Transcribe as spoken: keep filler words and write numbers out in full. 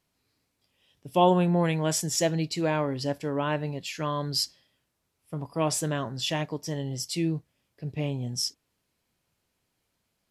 The following morning, less than seventy-two hours after arriving at Schramm's from across the mountains, Shackleton and his two companions